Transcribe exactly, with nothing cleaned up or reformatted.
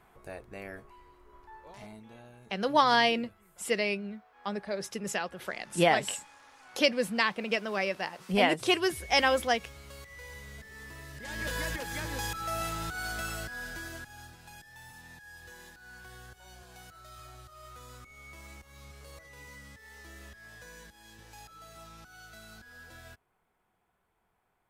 that there. And, uh, and the wine sitting on the coast in the south of France. Yes. Like, kid was not going to get in the way of that. Yes. And the kid was, and I was like...